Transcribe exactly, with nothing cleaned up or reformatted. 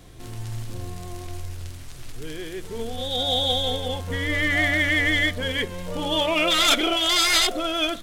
J'ai tout quitté pour la gratte